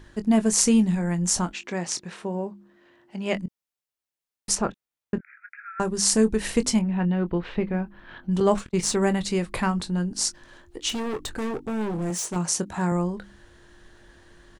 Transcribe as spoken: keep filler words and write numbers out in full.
had never seen her in such dress before, and yet such I was so befitting her noble figure and lofty serenity of countenance that she ought to go always thus apparelled.